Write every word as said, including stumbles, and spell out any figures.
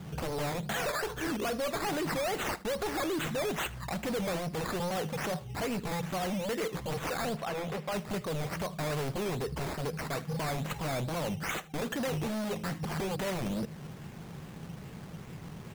Hello? Like, what the hell is this? What the hell is this? I could have made this in Microsoft Paint in five minutes myself, and if I click on the stop arrow here, it just looks like five square blobs. Look at it in the actual game.